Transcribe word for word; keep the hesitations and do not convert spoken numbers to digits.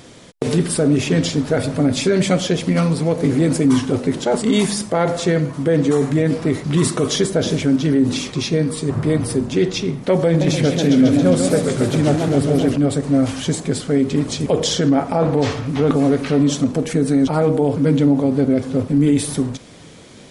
Od lipca miesięcznie trafi ponad siedemdziesiąt sześć milionów złotych, więcej niż dotychczas i wsparciem będzie objętych blisko trzysta sześćdziesiąt dziewięć tysięcy pięćset dzieci. To będzie świadczenie na wniosek. Rodzina, która złoży wniosek na wszystkie swoje dzieci, otrzyma albo drogą elektroniczną potwierdzenie, albo będzie mogła odebrać to w miejscu.